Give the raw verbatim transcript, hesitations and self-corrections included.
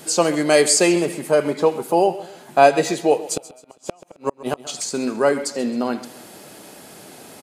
Some of you may have seen, if you've heard me talk before, uh, this is what uh, myself and Rodney Hutchinson wrote in nineteen